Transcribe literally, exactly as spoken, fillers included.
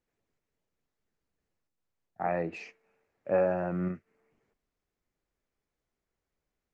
عايش. أم...